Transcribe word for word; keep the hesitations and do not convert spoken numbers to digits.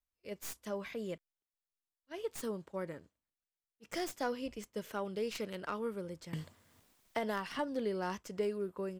It's Tawheed. Why it's so important? Because Tawheed is the foundation in our religion. And Alhamdulillah, today we're going